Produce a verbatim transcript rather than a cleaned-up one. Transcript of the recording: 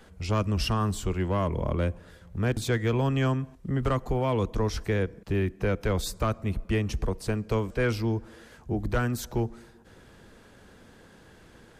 žádnou šancu rivalu, ale meč s Jagielloniom mi brakovalo troške te, te, te ostatných päť percent težu u Gdaňsku.